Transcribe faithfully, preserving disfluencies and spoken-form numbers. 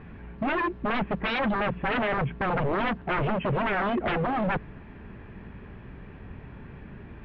E, nesse caso, nesse ano de pandemia, a gente viu aí alguns